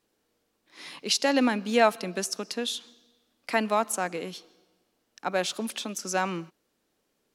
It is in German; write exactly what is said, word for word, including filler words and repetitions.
Ich stelle mein Bier auf den Bistrotisch. Kein Wort sage ich, aber er schrumpft schon zusammen.